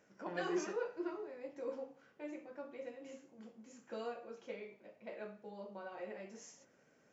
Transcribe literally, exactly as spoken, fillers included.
no remember remember we went to Nasi-Makan place and then this this girl was carrying like had a bowl of mala and then I just